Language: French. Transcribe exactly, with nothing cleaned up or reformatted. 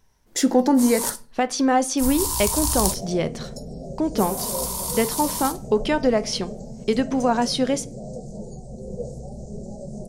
Je suis contente d'y être. Fatima Assioui est contente d'y être. Contente d'être enfin au cœur de l'action et de pouvoir assurer